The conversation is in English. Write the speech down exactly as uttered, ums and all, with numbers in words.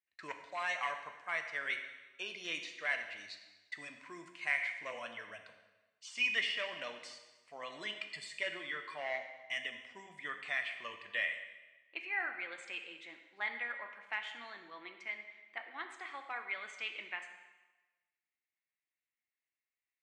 to apply our proprietary eighty-eight strategies to improve cash flow on your rental. See the show notes for a link to schedule your call and improve your cash flow today. If you're a real estate agent, lender, or professional in Wilmington that wants to help our real estate investors